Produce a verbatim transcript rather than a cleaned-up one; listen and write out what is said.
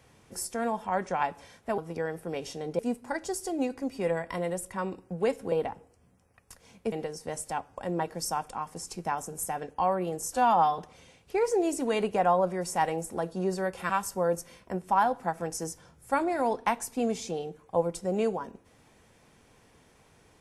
external hard drive that will have your information. And if you've purchased a new computer and it has come with data, Windows Vista and Microsoft Office two thousand seven already installed, here's an easy way to get all of your settings like user account, passwords, and file preferences from your old X P machine over to the new one.